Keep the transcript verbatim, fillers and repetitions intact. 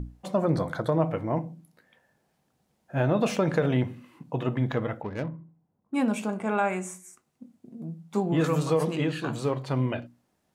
Mocna wędzonka, to na pewno. No do szlenkerli odrobinkę brakuje. Nie no, szlenkerla jest dużo jest, wzor, jest wzorcem met.